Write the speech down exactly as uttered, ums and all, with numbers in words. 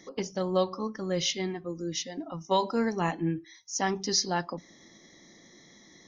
is the local Galician evolution of Vulgar Latin "Sanctus Laco".